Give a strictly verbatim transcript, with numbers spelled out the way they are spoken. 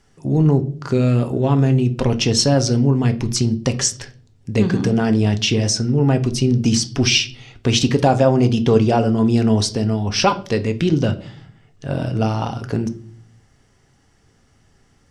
Unu, că oamenii procesează mult mai puțin text decât uh-huh. în anii aceia, sunt mult mai puțin dispuși. Păi știi cât avea un editorial în o mie nouă sute nouăzeci și șapte, de pildă, la, când